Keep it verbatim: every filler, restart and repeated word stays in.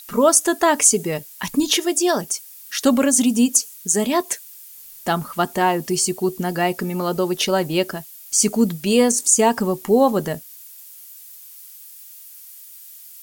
Просто так себе, от нечего делать, чтобы разрядить заряд. Там хватают и секут нагайками молодого человека, секут без всякого повода.